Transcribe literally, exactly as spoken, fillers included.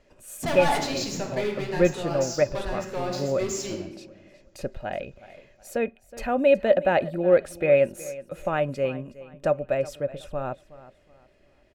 So actually she's got very, very nice original voice, repertoire for your instrument to play. So tell me a bit about your experience finding double bass repertoire.